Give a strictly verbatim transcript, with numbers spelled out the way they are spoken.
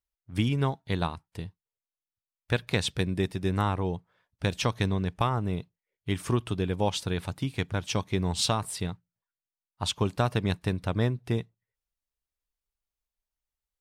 vino e latte. Perché spendete denaro per ciò che non è pane e il frutto delle vostre fatiche per ciò che non sazia? Ascoltatemi attentamente